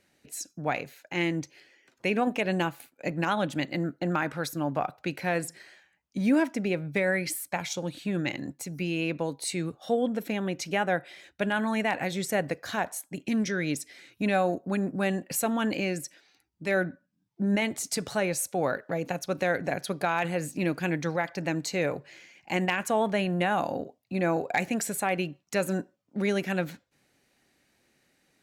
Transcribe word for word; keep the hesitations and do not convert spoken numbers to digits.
wife. And they don't get enough acknowledgement in, in my personal book, because you have to be a very special human to be able to hold the family together. But not only that, as you said, the cuts, the injuries, you know, when, when someone is, they're meant to play a sport, right? That's what they're, that's what God has, you know, kind of directed them to. And that's all they know. You know, I think society doesn't really kind of